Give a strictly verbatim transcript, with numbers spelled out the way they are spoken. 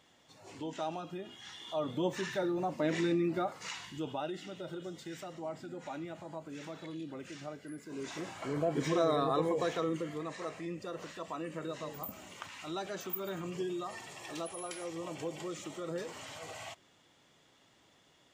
दो कामा थे और दो फीट का जो ना पाइप लाइनिंग का जो बारिश में तकरीबन छः सात वार्ड से जो पानी आता था तैयबा कॉलोनी बड़के झाड़ करने से लेकर पूरा अलफता कॉलोनी तक जो ना पूरा तीन चार फीट का पानी ठहर जाता था। अल्लाह का शुक्र है, अल्हम्दुलिल्लाह, अल्लाह ताला का जो ना बहुत बहुत शुक्र है।